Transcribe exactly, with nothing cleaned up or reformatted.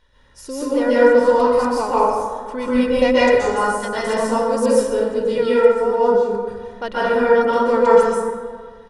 Soon there was a hot spouse, creeping back to us, and I saw whistle with the ear of Wardrobe, but I heard not the voices.